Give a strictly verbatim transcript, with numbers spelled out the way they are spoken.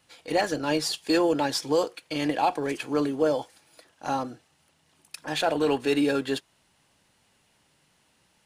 It has a nice feel, nice look, and it operates really well. Um, I shot a little video just